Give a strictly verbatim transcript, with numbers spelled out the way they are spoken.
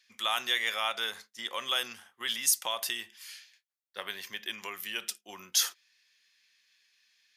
planen ja gerade die Online-Release-Party. Da bin ich mit involviert und